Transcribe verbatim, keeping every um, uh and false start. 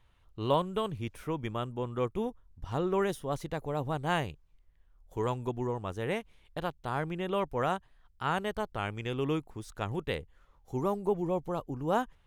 London Heathrow বিমানবন্দৰটো ভালদৰে চোৱাচিতা কৰা হোৱা নাই। সুৰংগবোৰৰ মাজেৰে এটা টাৰ্মিনেলৰ পৰা আন এটা টাৰ্মিনেললৈ খোজ কাঢ়োঁতে সুৰংগবোৰৰ পৰা ওলোৱা